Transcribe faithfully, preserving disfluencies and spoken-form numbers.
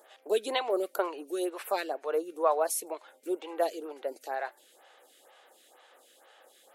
gojine mono kan igoye go fala boray duwa wasibon no dinda irun dantara